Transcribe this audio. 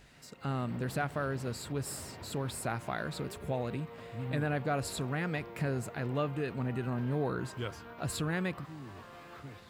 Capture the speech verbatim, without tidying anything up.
Um, their sapphire is a Swiss source sapphire, so it's quality. Mm-hmm. And then I've got a ceramic because I loved it when I did it on yours. Yes. A ceramic. Ooh, crisp.